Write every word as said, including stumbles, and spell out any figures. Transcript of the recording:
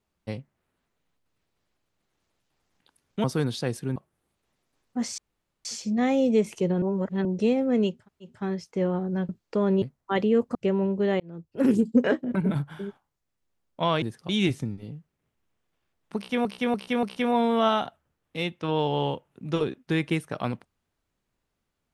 え。まあ、そういうのしたりするの？まあ、し、しないですけど、もうあのゲームに関しては、なんか本当にマリオカケモンぐらいの。ああ、いいですか。いいですね。ポケモン、ポケモン、ポケモン、ポケモンは、えっと、どう、どういう系ですか？あの、